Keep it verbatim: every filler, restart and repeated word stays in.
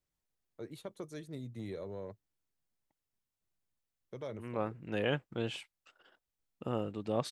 Also ich habe tatsächlich eine Idee, aber ja, deine Na, Frage. nee, ich. Äh, du darfst.